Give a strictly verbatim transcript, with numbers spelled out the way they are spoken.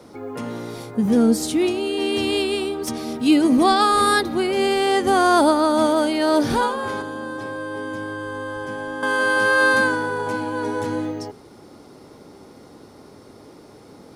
Those dreams you want with all your heart.